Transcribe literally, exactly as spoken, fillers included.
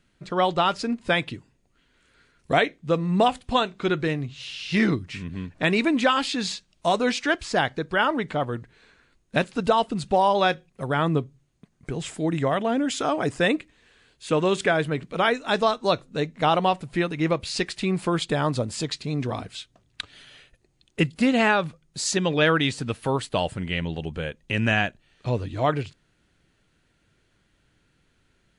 Terrell Dodson, thank you. Right? The muffed punt could have been huge. Mm-hmm. And even Josh's other strip sack that Brown recovered, that's the Dolphins' ball at around the Bills' forty-yard line or so, I think. So those guys make – but I, I thought, look, they got him off the field. They gave up sixteen first downs on sixteen drives. It did have similarities to the first Dolphin game a little bit in that – oh, the yardage.